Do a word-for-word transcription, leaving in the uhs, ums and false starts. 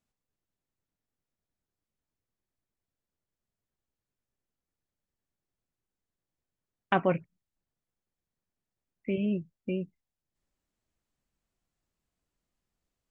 Ah, por sí, sí.